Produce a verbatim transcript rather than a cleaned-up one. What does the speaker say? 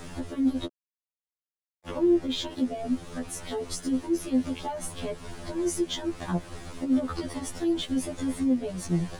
Pull the shaggy man, but scratched the Lucy and the glass cat. The Lucy jumped up and looked at her strange visitors in the basement.